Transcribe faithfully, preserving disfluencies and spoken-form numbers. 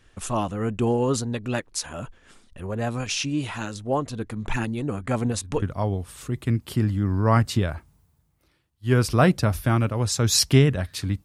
Her father adores and neglects her, and whenever she has wanted a companion or governess... Dude, I will freaking kill you right here. Years later, I found out I was so scared, actually,